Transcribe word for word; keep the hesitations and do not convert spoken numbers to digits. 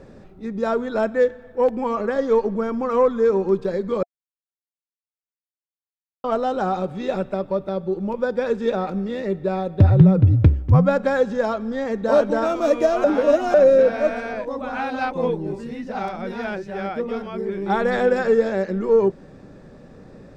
ibi awilade ogun ọ̀rẹ́ yo ogun ẹmúra ó lé òòjà igọ̀ alala àfi àtakọtabo mo fẹ́ kẹ́ ṣe àmì ẹ̀ dáadáa lábì mo fẹ́ kẹ́ ṣe àmì ẹ̀ dáadáa. ogun náà mẹ́kẹ́ ló gbogbo alákòókò sí ìṣàyẹ̀ àṣà àjọmọ́gbé. ààrẹ rẹ̀ yẹ ló.